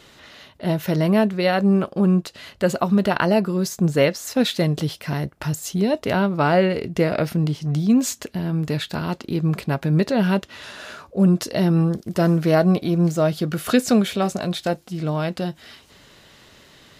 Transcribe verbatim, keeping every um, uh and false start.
äh, verlängert werden und das auch mit der allergrößten Selbstverständlichkeit passiert, ja, weil der öffentliche Dienst, ähm, der Staat eben knappe Mittel hat. Und ähm, dann werden eben solche Befristungen geschlossen, anstatt die Leute